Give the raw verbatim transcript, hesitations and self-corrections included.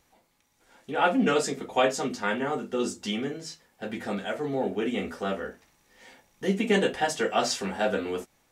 You know, I've been noticing for quite some time now that those demons have become ever more witty and clever. They began to pester us from heaven with